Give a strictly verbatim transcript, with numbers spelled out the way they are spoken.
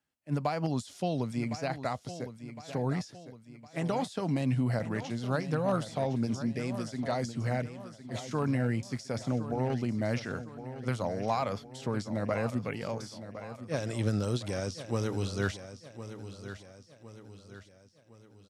And the Bible is full of the, the exact opposite of the exact stories. Of the exact and also men who had riches, right? There are Solomons and Davids and guys who had extraordinary success in a worldly measure. There's a lot of stories in there about everybody else. Yeah, and even those guys, whether it was their, whether it was their, whether it was their, whether it was